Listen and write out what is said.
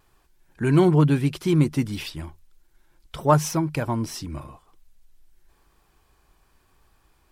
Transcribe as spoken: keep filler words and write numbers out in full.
Le nombre de victimes est édifiant. trois cent quarante-six morts.